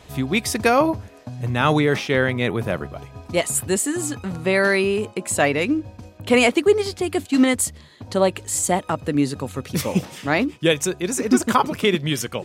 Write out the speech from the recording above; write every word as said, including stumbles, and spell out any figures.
a few weeks ago, and now we are sharing it with everybody. Yes, this is very exciting. Kenny, I think we need to take a few minutes to, like, set up the musical for people, right? Yeah, it's a, it is it is a complicated musical.